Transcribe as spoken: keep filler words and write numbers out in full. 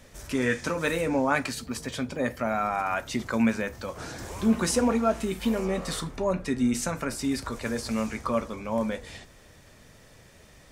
che troveremo anche su PlayStation tre fra circa un mesetto. Dunque siamo arrivati finalmente sul ponte di San Francisco, che adesso non ricordo il nome.